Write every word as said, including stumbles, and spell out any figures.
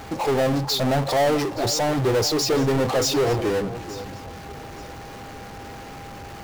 revendique son ancrage au sein de la social-démocratie européenne.